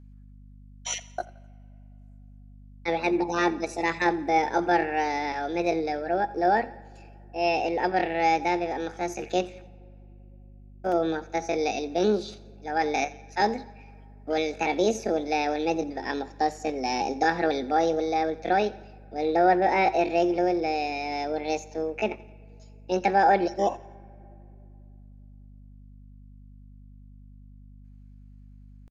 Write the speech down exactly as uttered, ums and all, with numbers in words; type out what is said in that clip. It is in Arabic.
انا بحب العب بصراحه بابر وميدل ولور. الابر ده بيبقى مختص الكتف ومختص البنج اللي هو الصدر والترابيس، والميدل بيبقى مختص الظهر والباي والتراي، واللور بقى الرجل والريست وكده. انت بقى قول لي ايه؟